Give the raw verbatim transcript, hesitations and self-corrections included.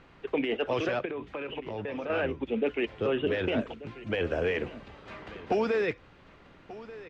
de convivencia futura, o sea, pero, pero porque se demora la discusión del proyecto. Todo eso verdad, es tiempo. Verdadero. Pude de... Pude de